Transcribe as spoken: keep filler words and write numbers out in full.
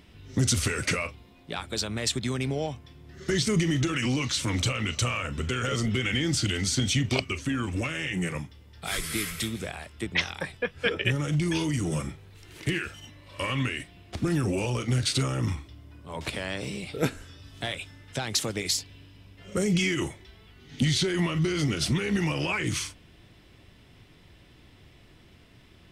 It's a fair cut. Yakuza mess with you anymore? They still give me dirty looks from time to time, but there hasn't been an incident since you put the fear of Wang in them. I did do that, didn't I? And I do owe you one. Here, on me. Bring your wallet next time. Okay. Hey, thanks for this. Thank you. You saved my business, maybe my life.